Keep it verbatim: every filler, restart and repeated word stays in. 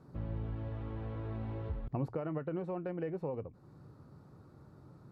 നമസ്കാരം, വെട്ട news on ടൈമിലേക്ക് സ്വാഗതം.